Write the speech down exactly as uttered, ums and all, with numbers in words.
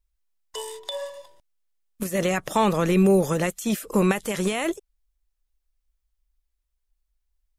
Vous allez apprendre les mots relatifs au matériel